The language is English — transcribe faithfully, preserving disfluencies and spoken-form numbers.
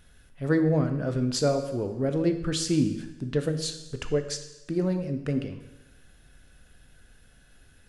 Every one of himself will readily perceive the difference betwixt feeling and thinking.